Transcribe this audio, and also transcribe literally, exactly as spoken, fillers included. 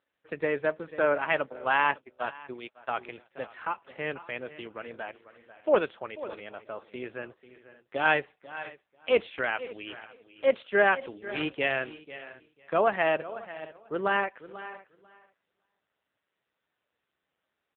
today's episode. I had a blast these last two weeks talking the top ten fantasy running backs for the twenty twenty N F L season. Guys, it's draft week. It's draft weekend. Go ahead, relax,